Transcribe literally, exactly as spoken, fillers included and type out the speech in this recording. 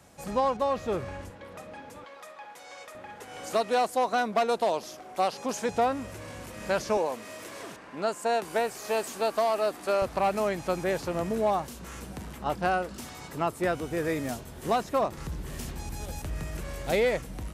Vazhdosur. Sa doja sohem balotash. Tash kush fiton, të shohëm. Nëse veç që qytetarët pranojnë të ndeshën me mua, atëherë kënaqësia do t'jetë imja. Vllazko. A je?